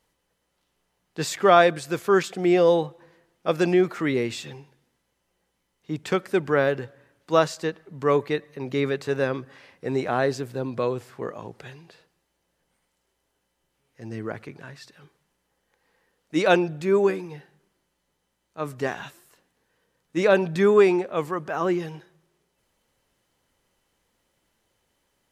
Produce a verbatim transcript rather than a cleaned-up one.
describes the first meal of the new creation. He took the bread, blessed it, broke it, and gave it to them, and the eyes of them both were opened, and they recognized him. The undoing of death, the undoing of rebellion.